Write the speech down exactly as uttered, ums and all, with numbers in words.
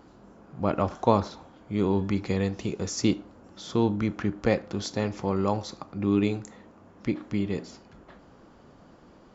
but of course you will be guaranteed A seat so be prepared to stand for longs during peak periods